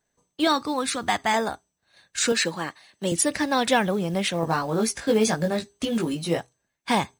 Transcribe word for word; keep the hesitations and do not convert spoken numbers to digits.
又要跟我说拜拜了。说实话，每次看到这样留言的时候吧，我都特别想跟他叮嘱一句，嘿，